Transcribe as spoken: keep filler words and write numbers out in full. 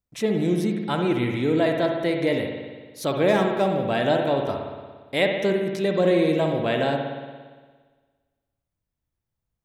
चे म्युजीक आमी रेडियो लायतात ते गेले. सगळें आमकां मोबायलार गावता. ऍप तर इतले बरे येयला मोबायलार.